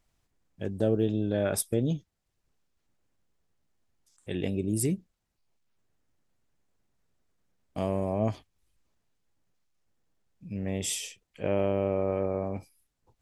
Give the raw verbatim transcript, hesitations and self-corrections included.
الدوري الاسباني. الانجليزي. اه. مش آه